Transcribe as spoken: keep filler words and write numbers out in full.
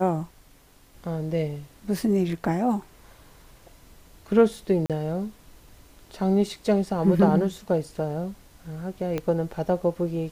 아, 네. 무슨 일일까요? 그럴 수도 있나요? 장례식장에서 아무도 안 올 수가 있어요. 아, 하기야 이거는 바다 거북이